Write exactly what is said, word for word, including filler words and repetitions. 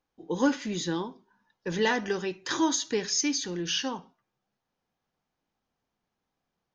Refusant, Vlad l'aurait transpercé sur-le-champ.